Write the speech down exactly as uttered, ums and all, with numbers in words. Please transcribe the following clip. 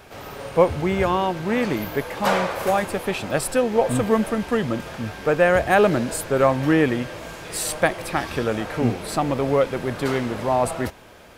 But we are really becoming quite efficient. There's still lots mm. of room for improvement, mm. but there are elements that are really spectacularly cool. Mm. Some of the work that we're doing with Raspberry